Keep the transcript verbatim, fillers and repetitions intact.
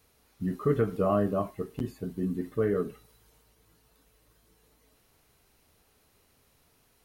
You could have died after peace had been declared.